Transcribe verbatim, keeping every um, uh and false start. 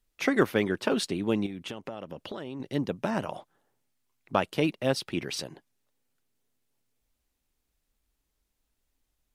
Trigger Finger Toasty When You Jump Out of a Plane into Battle by Kate S. Peterson.